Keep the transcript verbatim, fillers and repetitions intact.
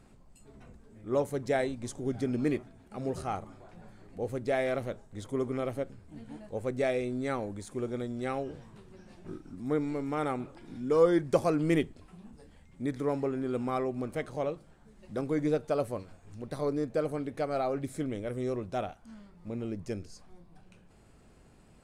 loo fa jaay gis ku ko jënd minute amul xaar boo fa jaayee rafet gis ku la gën a rafet boo fa jaayee ñaaw gis ku la gën a ñaaw maanaam looy doxal minute nit romb la ni la maaloo mën fekk xoolal da nga koy gis ak téléphone mu taxaw ni téléphone di caméra wala di filmer nga def yorul dara mën na la jënd